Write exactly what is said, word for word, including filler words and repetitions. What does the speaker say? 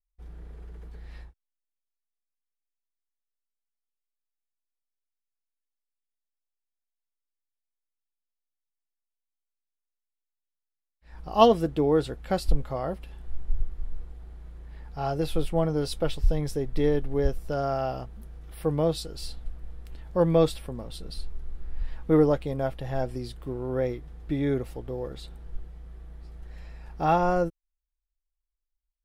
All of the doors are custom carved. Uh, this was one of the special things they did with uh, Formosas, or most Formosas. We were lucky enough to have these great, beautiful doors. Uh,